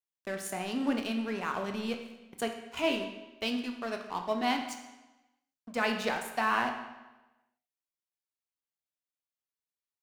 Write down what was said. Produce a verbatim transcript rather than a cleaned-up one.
they're saying, when in reality, it's like, hey, thank you for the compliment. Digest that.